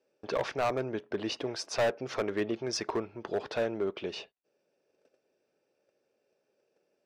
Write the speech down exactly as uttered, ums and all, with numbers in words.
sind Bildaufnahmen mit Belichtungszeiten von wenigen Sekundenbruchteilen möglich.